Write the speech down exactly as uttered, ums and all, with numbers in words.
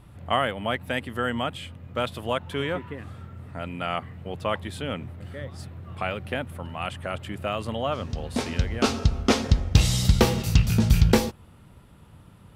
All right, well, Mike, thank you very much. Best of luck to you. You can. And uh, we'll talk to you soon. Okay. Pilot Kent from Oshkosh two thousand eleven. We'll see you again.